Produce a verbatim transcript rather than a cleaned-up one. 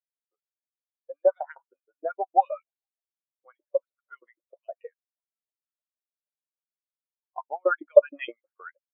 It never happens. It never works when it comes to building stuff like it. I've already got a name for it.